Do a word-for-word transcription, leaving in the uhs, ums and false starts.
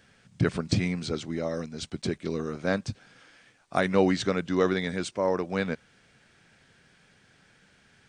different teams as we are in this particular event. I know he's going to do everything in his power to win it.